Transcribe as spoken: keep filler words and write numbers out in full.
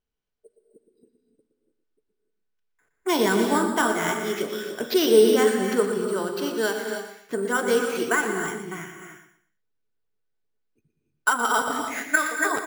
太阳光到达地球，呃，这个应该很久很久，这个怎么着得几万年吧？哦哦哦，那那我